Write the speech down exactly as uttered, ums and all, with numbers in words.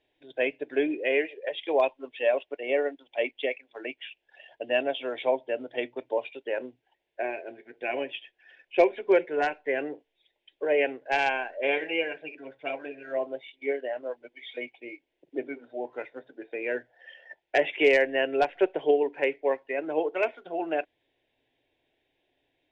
Despite the blue Irish Esquimalt themselves put air into the pipe checking for leaks, and then as a result, then the pipe got busted then uh, and it got damaged. Subsequent to that, then Ryan, uh, earlier I think it was probably later on this year, then or maybe slightly, maybe before Christmas to be fair, Esquire and then lifted the whole pipe work. Then the whole they lifted the whole net